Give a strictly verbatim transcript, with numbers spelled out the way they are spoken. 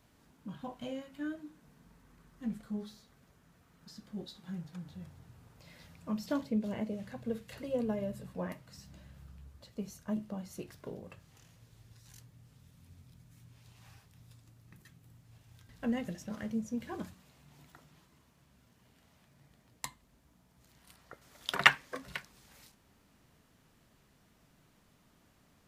my hot air gun, and of course the supports to paint onto. I'm starting by adding a couple of clear layers of wax to this eight by six board. I'm now going to start adding some colour.